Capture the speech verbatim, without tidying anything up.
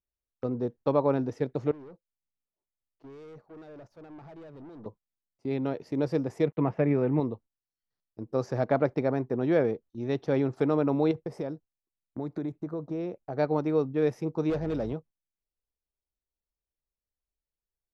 donde topa con el desierto florido, que es una de las zonas más áridas del mundo, si no, si no es el desierto más árido del mundo. Entonces acá prácticamente no llueve, y de hecho hay un fenómeno muy especial, muy turístico, que acá, como te digo, llueve cinco días en el año.